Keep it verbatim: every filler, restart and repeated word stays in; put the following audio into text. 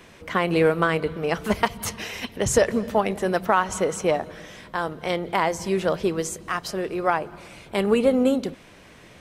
kindly reminded me of that at a certain point in the process here. Um, and as usual, he was absolutely right. And we didn't need to.